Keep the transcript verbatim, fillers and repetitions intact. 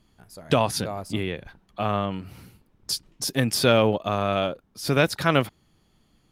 Sorry, Dawson. Dawson. Yeah, yeah. Um, and so, uh, so that's kind of